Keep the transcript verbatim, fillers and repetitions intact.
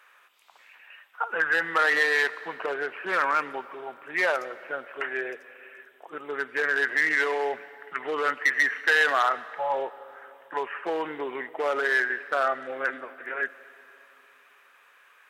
Mi sembra che appunto la situazione non è molto complicata, nel senso che quello che viene definito il voto antisistema è un po' lo sfondo sul quale si sta muovendo